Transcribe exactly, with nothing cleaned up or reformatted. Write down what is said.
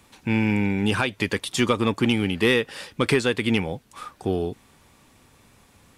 うんに入っていた中核の国々で、まあ、経済的にもこ